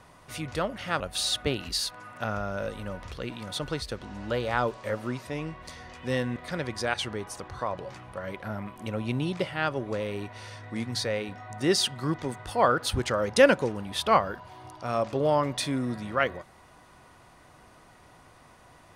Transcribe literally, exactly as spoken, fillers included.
If you don't have enough space, uh, you know, play, you know, someplace to lay out everything, then kind of exacerbates the problem, right? Um, you know, you need to have a way where you can say this group of parts, which are identical when you start, uh, belong to the right one.